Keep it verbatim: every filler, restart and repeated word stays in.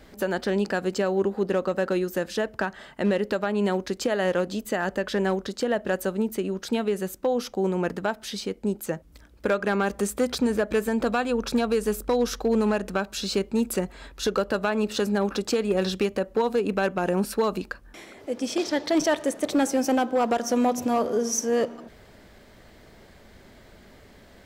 Za naczelnika Wydziału Ruchu Drogowego Józef Rzepka, emerytowani nauczyciele, rodzice, a także nauczyciele, pracownicy i uczniowie Zespołu Szkół numer dwa w Przysietnicy. Program artystyczny zaprezentowali uczniowie Zespołu Szkół numer dwa w Przysietnicy, przygotowani przez nauczycieli Elżbietę Płowy i Barbarę Słowik. Dzisiejsza część artystyczna związana była bardzo mocno z